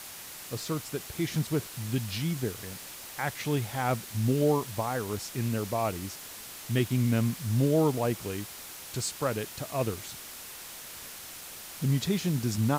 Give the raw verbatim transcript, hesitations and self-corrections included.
asserts that patients with the G variant actually have more virus in their bodies, making them more likely to spread it to others. The mutation does not